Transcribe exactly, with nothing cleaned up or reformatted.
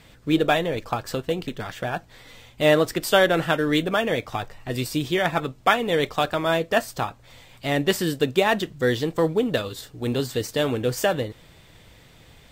read the binary clock. So thank you, Josh Rath. And let's get started on how to read the binary clock. As you see here, I have a binary clock on my desktop. And this is the gadget version for Windows, Windows Vista and Windows seven.